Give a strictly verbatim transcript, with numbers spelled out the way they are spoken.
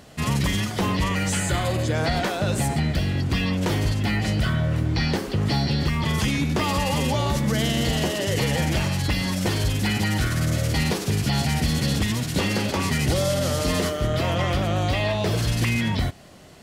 Soldiers, keep on warring.